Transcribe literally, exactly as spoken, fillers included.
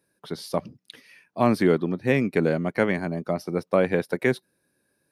ansioitunut henkilö, ja mä kävin hänen kanssa tästä aiheesta keskustelua.